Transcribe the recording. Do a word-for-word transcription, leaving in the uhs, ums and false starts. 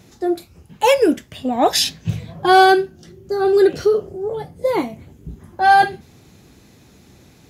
stamped Ennard plush um, that I'm going to put right there. Um,